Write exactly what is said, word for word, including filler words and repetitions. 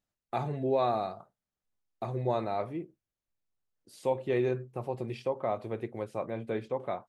arrumou a, arrumou a nave, só que ainda tá faltando estocar. Tu vai ter que começar a me ajudar a estocar.